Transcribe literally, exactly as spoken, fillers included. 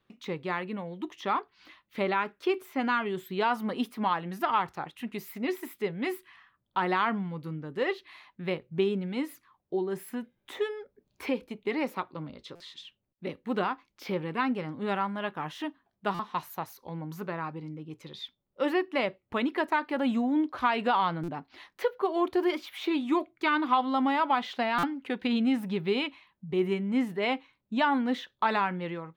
gergin oldukça felaket senaryosu yazma ihtimalimiz de artar. Çünkü sinir sistemimiz alarm modundadır ve beynimiz olası tüm tehditleri hesaplamaya çalışır. Ve bu da çevreden gelen uyaranlara karşı daha hassas olmamızı beraberinde getirir. Özetle panik atak ya da yoğun kaygı anında tıpkı ortada hiçbir şey yokken havlamaya başlayan köpeğiniz gibi bedeniniz de yanlış alarm veriyor.